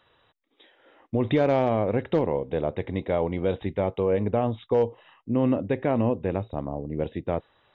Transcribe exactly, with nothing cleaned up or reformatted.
Multjara rektoro de la Teknika Universitato en Gdansko, nun dekano de la sama universitato.